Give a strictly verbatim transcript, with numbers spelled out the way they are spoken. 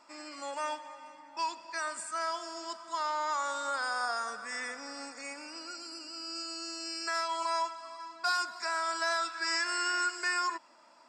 ربك سوط عذاب إن ربك لبالمرصاد